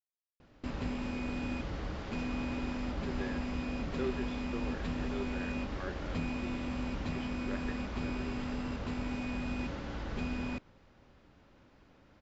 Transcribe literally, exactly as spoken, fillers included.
Those are stored, or those are part of the patient's record.